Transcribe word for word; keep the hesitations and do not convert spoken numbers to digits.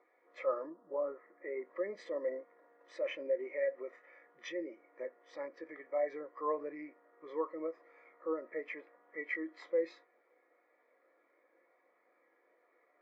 term was a brainstorming session that he had with Ginny, that scientific advisor girl that he was working with, her in Patriot, Patriot Space.